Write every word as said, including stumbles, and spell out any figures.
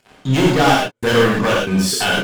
you got veteran presence at